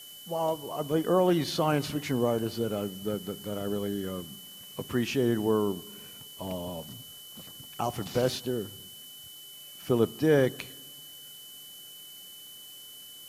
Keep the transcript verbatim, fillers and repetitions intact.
Well, the early science fiction writers that I that, that I really uh, appreciated were uh, Alfred Bester, Philip Dick,